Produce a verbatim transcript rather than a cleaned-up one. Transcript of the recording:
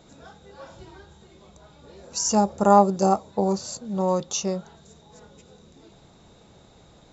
вся правда о с ночи